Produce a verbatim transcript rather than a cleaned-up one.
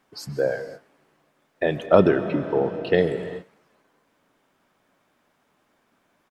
was there, and other people came.